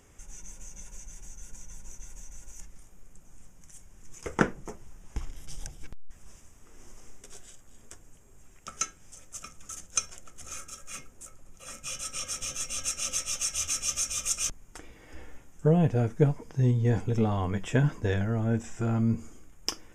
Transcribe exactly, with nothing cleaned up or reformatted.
Right, I've got the uh, little armature there. I've um,